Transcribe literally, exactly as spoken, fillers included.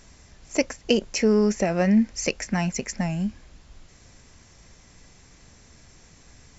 six eight two seven six nine six nine